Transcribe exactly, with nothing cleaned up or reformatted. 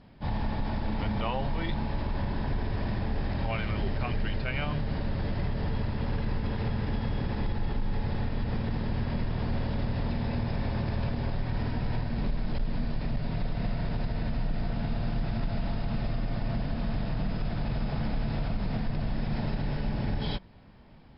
Mendolvi, tiny little country town.